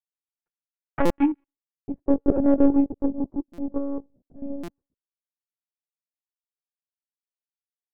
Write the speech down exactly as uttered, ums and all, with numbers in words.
Another week of the